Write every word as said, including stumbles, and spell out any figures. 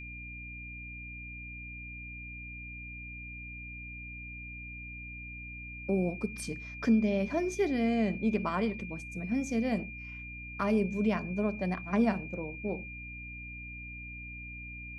오, 그치. 근데 현실은 이게 말이 이렇게 멋있지만 현실은 아예 물이 안 들어올 때는 아예 안 들어오고